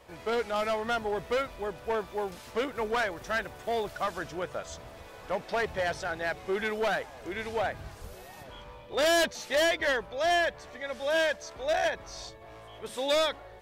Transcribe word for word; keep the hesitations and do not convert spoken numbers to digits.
Boot, no, no, remember, we're, boot, we're, we're, we're booting away. We're trying to pull the coverage with us. Don't play pass on that. Boot it away. Boot it away. Blitz, Jaeger, blitz. If you're going to blitz, blitz. Give us a look.